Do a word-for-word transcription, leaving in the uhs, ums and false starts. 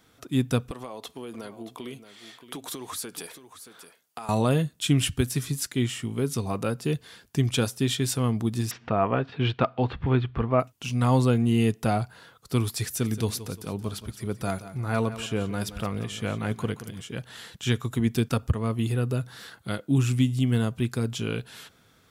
je tá prvá odpoveď na Google, tú, ktorú chcete. Ale čím špecifickejšiu vec hľadáte, tým častejšie sa vám bude stávať, že tá odpoveď prvá že naozaj nie je tá, ktorú ste chceli dostať, alebo respektíve tá najlepšia, najsprávnejšia, najkorektnejšia. Čiže ako keby to je tá prvá výhrada. Už vidíme napríklad, že